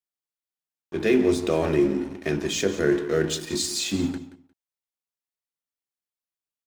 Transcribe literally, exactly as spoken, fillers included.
The day was dawning, and the shepherd urged his sheep